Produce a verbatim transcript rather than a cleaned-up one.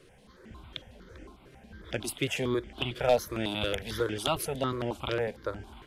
обеспечивают прекрасную визуализацию данного проекта.